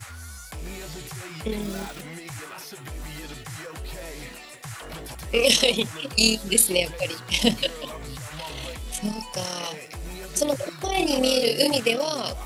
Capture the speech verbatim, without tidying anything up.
いいですね、やっぱり。そうか。その前に見える海では